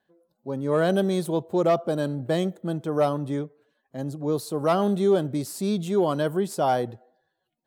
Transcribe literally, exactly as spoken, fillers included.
when your enemies will put up an embankment around you and will surround you and besiege you on every side,